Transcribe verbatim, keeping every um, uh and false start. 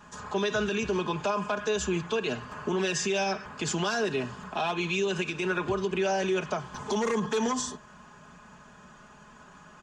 cometan delito, me contaban parte de sus historias. Uno me decía que su madre ha vivido desde que tiene recuerdo privada de libertad. ¿Cómo rompemos